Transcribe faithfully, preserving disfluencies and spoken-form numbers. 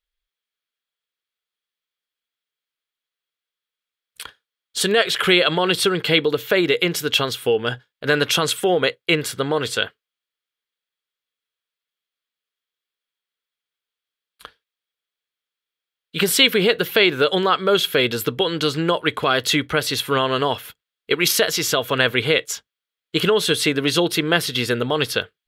So next, create a monitor and cable the fader into the transformer, and then the transformer into the monitor. You can see if we hit the fader that, unlike most faders, the button does not require two presses for on and off. It resets itself on every hit. You can also see the resulting messages in the monitor.